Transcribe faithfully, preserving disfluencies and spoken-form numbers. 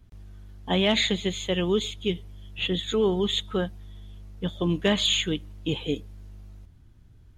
Аиашазы сара усгьы шәызҿу аусқәа ихәымгасшьоит,- иҳәеит.